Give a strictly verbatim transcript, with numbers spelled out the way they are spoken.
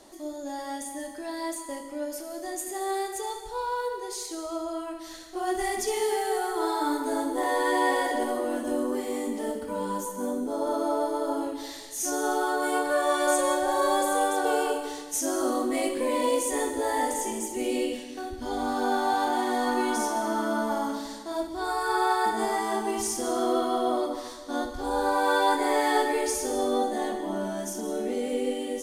Full as the grass that grows o'er the sands upon the shore, or the dew on the meadow, or the wind across the moor. So may grace and blessings be, so may grace and blessings be upon every soul, upon every soul, upon every soul that was or is.